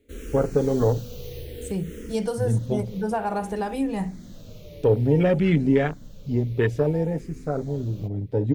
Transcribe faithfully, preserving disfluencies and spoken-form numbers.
fuerte el olor. Sí. Y Y entonces, eh, entonces entonces agarraste la Biblia. tomé la Biblia y empecé a leer ese salmo, los noventa y uno.